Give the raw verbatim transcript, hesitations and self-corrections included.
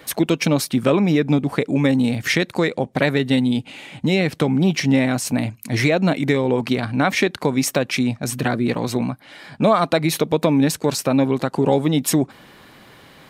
v skutočnosti veľmi jednoduché umenie. Všetko je o prevedení. Nie je v tom nič nejasné. Žiadna ideológia. Na všetko vystačí zdravý rozum. No a takisto potom neskôr stanovil takú rovnicu.